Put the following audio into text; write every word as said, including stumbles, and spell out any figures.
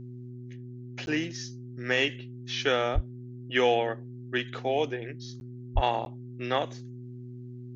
Please make sure your recordings are not